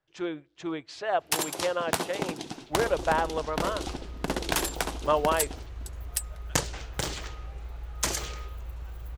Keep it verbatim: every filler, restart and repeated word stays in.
to, to accept when we cannot change. We're in a battle of our mind. My wife